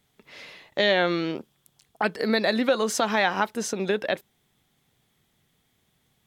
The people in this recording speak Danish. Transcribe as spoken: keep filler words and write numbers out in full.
øhm, og, men alligevel så har jeg haft det sådan lidt, at